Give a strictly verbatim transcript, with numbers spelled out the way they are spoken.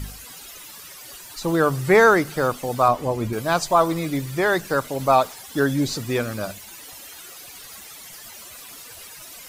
So we are very careful about what we do. And that's why we need to be very careful about your use of the internet.